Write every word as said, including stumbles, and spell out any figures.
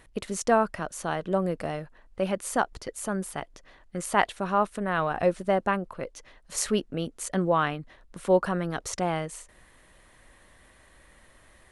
It was dark outside long ago. They had supped at sunset and sat for half an hour over their banquet of sweetmeats and wine before coming upstairs.